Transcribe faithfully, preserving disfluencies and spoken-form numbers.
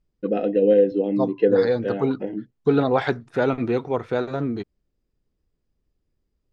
بقى جواز واعمل بالظبط، دي كده حقيقة. انت وبتاع، كل فاهم. كل ما الواحد فعلا بيكبر فعلا